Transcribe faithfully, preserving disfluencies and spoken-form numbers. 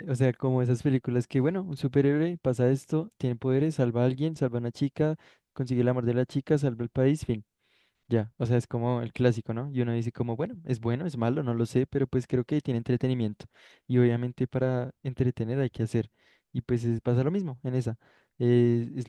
O sea, como esas películas que, bueno, un superhéroe pasa esto, tiene poderes, salva a alguien, salva a una chica, consigue el amor de la chica, salva el país, fin. Ya, o sea, es como el clásico, ¿no? Y uno dice como, bueno, es bueno, es malo, no lo sé, pero pues creo que tiene entretenimiento. Y obviamente para entretener hay que hacer. Y pues es- pasa lo mismo en esa. Eh, es